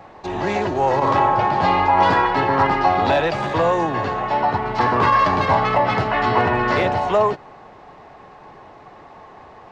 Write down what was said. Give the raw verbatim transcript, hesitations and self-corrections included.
Reward, let it flow. It flows.